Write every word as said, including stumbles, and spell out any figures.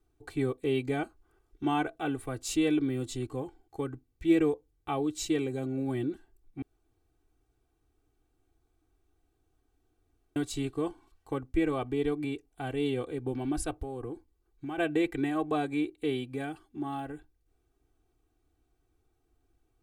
Tokyo e higa mar aluf achiel mia ochiko kod piero auchiel gang'wen, mia ochiko kod piero abiriyo gi ariyo e boma ma Sapporo. Mar adek ne obagi e higa mar